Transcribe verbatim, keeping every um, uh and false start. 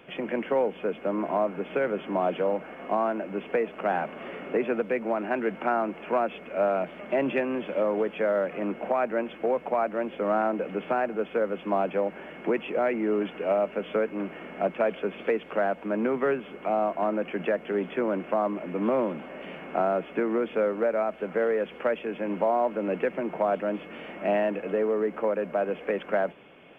control system of the service module on the spacecraft. These are the big one hundred pound thrust uh, engines, uh, which are in quadrants, four quadrants around the side of the service module, which are used uh, for certain uh, types of spacecraft maneuvers uh, on the trajectory to and from the moon. Uh, Stu Roosa read off the various pressures involved in the different quadrants, and they were recorded by the spacecraft.